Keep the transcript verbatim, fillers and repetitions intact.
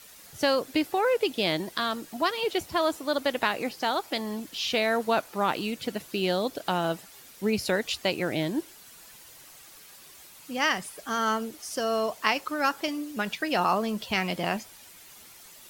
So before we begin, um, why don't you just tell us a little bit about yourself and share what brought you to the field of research that you're in? Yes. Um, so I grew up in Montreal in Canada.